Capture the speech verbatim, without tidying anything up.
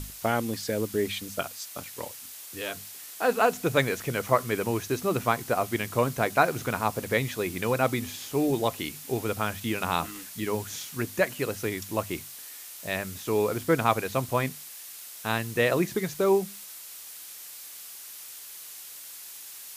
family celebrations, that's that's rotten. Yeah. That's the thing that's kind of hurt me the most. It's not the fact that I've been in contact. That was going to happen eventually, you know, and I've been so lucky over the past year and a half, mm. you know, ridiculously lucky. Um, so it was bound to happen at some point, and uh, at least we can still